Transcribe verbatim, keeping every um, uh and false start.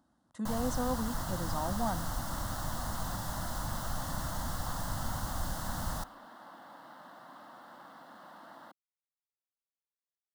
Two days or a week, it is all one.